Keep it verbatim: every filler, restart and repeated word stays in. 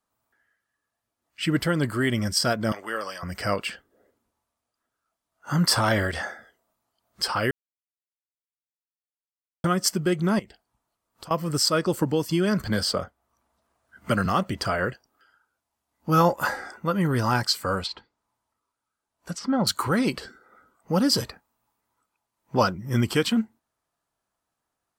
She returned the greeting and sat down wearily on the couch. I'm tired. Tired? Tonight's the big night. Top of the cycle for both you and Panissa. Better not be tired. Well, let me relax first. That smells great. What is it? What, in the kitchen?